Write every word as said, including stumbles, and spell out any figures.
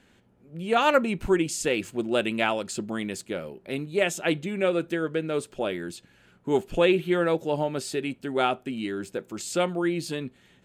you ought to be pretty safe with letting Alex Abrines go. And yes, I do know that there have been those players who have played here in Oklahoma City throughout the years that for some reason